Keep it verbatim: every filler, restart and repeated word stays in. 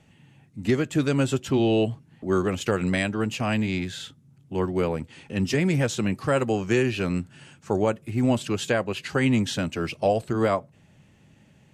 give it to them as a tool. We're going to start in Mandarin Chinese, Lord willing. And Jamie has some incredible vision for what he wants to establish training centers all throughout